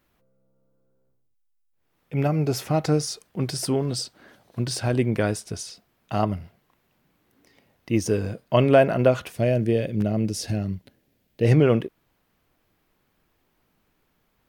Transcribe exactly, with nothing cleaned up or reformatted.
Im Namen des Vaters und des Sohnes und des Heiligen Geistes. Amen. Diese Online-Andacht feiern wir im Namen des Herrn, der Himmel und